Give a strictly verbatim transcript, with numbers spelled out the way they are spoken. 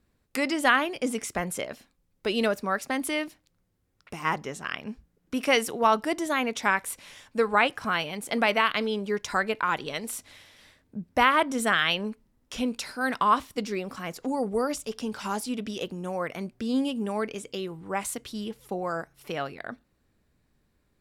Good design is expensive, but you know what's more expensive? Bad design. Because while good design attracts the right clients, and by that I mean your target audience, bad design can turn off the dream clients, or worse, it can cause you to be ignored, and being ignored is a recipe for failure.